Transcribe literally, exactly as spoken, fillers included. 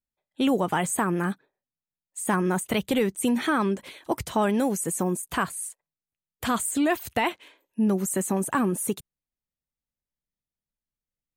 lovar Sanna. Sanna sträcker ut sin hand och tar Nosessons tass. Tasslöfte, Nosessons ansikte.